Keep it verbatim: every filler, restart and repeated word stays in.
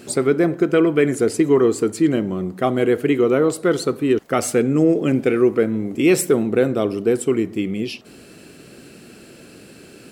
Să vedem câtă luminiță. Sigur o să ținem în camere frigo, dar eu sper să fie, ca să nu întrerupem. Este un brand al județului Timiș.